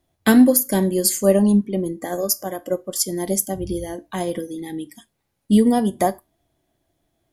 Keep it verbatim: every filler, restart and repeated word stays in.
Ambos cambios fueron implementados para proporcionar estabilidad aerodinámica y un hábitat